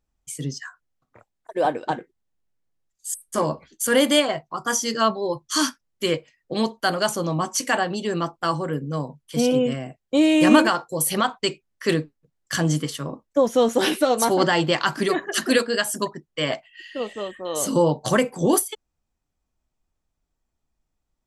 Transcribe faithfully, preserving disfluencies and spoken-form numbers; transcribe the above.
するじゃん。あるあるある。そう。それで、私がもう、はっって思ったのが、その街から見るマッターホルンの景色で、えーえー、山がこう迫ってくる感じでしょ？そうそうそうそう。壮大で迫力、迫力がすごくって。そうそうそう。そう、これ合成